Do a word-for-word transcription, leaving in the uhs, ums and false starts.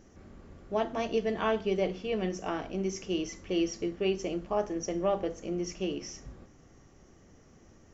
One might even argue that humans are, in this case, placed with greater importance than robots in this case.